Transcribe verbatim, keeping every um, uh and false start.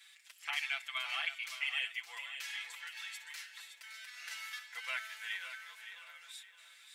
Tight enough to my liking. He did. He wore one of these for at least three years. Go back to the video and you'll notice.